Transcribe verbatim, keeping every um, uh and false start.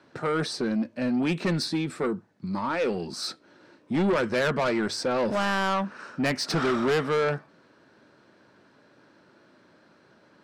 person, and we can see for miles. You are there by yourself. Wow. Next to the river.